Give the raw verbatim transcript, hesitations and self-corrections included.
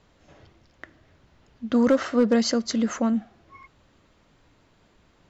Дуров выбросил телефон.